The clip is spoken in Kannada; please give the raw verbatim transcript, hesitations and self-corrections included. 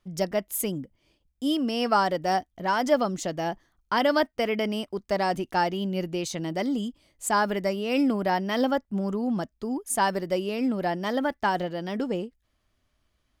ಜಗತ್ ಸಿಂಗ್, ಈ ಮೇವಾರದ ರಾಜವಂಶದ ಅರವತ್ತೆರಡನೇ ಉತ್ತರಾಧಿಕಾರಿ ನಿರ್ದೇಶನದಲ್ಲಿ ಸಾವಿರದ ಏಳುನೂರ ನಲವತ್ತ್ಮೂರು ಮತ್ತು ಸಾವಿರದ ಏಳುನೂರ ನಲವತ್ತಾರರ ನಡುವೆ